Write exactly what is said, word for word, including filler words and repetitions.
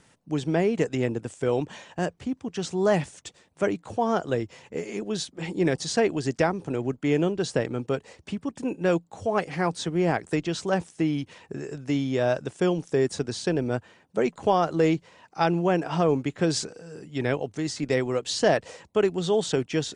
was made at the end of the film, uh, people just left very quietly. It, it was, you know, to say it was a dampener would be an understatement, but people didn't know quite how to react. They just left the the uh, the film theatre, the cinema, very quietly and went home because, uh, you know, obviously they were upset, but it was also just